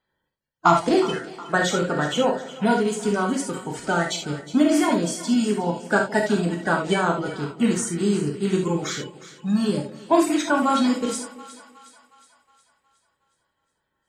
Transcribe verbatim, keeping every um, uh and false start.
А в-третьих, большой кабачок надо везти на выставку в тачке. Нельзя нести его, как какие-нибудь там яблоки, или сливы, или груши. Нет, он слишком важный персонаж.